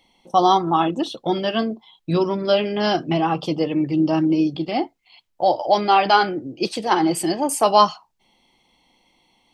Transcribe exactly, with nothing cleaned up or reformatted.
falan vardır. Onların yorumlarını merak ederim gündemle ilgili. O, onlardan iki tanesi mesela sabah